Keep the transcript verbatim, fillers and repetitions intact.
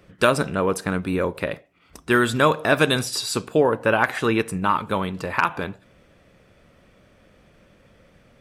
doesn't know it's going to be okay. There is no evidence to support that actually it's not going to happen.